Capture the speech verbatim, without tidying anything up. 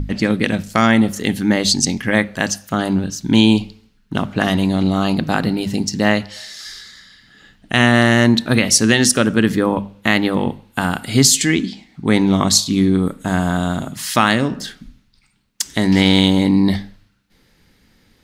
But you'll get a fine if the information is incorrect. That's fine with me. Not planning on lying about anything today. And okay, so then it's got a bit of your annual uh, history, when last you uh, filed. And then